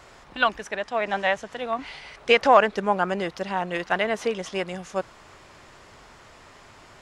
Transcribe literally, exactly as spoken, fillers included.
Hur långt ska det ta innan det sätter igång? Det tar inte många minuter här nu, utan det är när seglingsledningen har fått